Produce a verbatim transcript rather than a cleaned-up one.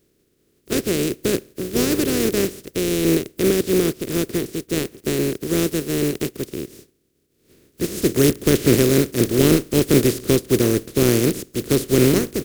Okay, but why would I invest in emerging market hard currency debt then rather than equities? This is a great question, Helen, and one often discussed with our clients, because when market